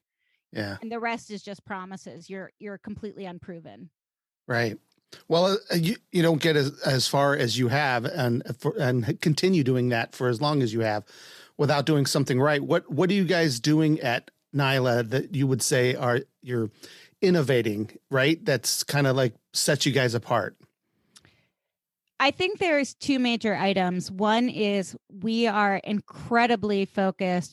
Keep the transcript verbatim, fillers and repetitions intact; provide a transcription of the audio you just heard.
Yeah. And the rest is just promises. You're, you're completely unproven. Right. Well, uh, you, you don't get as, as far as you have and, for, and continue doing that for as long as you have without doing something right. What, what are you guys doing at Nyla that you would say are you're innovating, right? That's kind of like sets you guys apart. I think there's two major items. One is we are incredibly focused